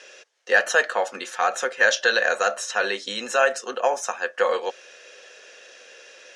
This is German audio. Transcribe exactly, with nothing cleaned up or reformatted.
Derzeit kaufen die Fahrzeughersteller Ersatzteile jenseits und außerhalb der Euro